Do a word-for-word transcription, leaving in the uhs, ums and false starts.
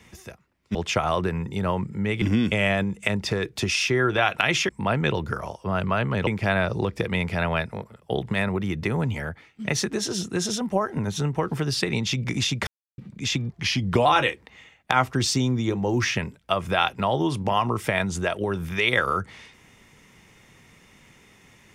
child and, you know, Megan mm-hmm. and and to to share that. And I share my middle girl. My my middle kind of looked at me and kind of went, "Old man, what are you doing here?" And I said, "This is this is important. This is important for the city." And she she she she got it after seeing the emotion of that and all those Bomber fans that were there.